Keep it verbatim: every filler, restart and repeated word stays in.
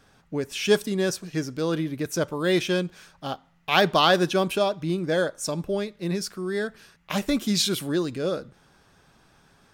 with shiftiness, with his ability to get separation. Uh, I buy the jump shot being there at some point in his career. I think he's just really good.